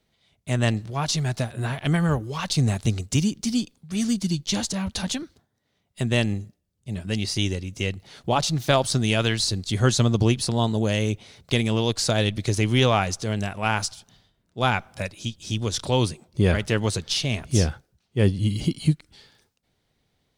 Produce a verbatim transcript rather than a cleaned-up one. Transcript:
And then watch him at that. And I, I remember watching that thinking, did he, did he really, did he just out touch him? And then, you know, then you see that he did. Watching Phelps and the others, since you heard some of the bleeps along the way, getting a little excited because they realized during that last lap that he, he was closing. Yeah. Right? There was a chance. Yeah. Yeah. You, you,